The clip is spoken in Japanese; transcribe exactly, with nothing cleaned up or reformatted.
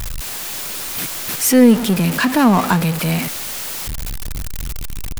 吸う息で肩を上げて、